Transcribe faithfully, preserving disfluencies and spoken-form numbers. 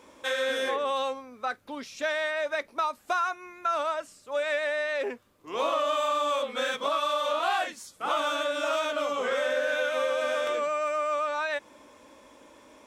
On va coucher avec ma femme un soir. Oh, mes boys,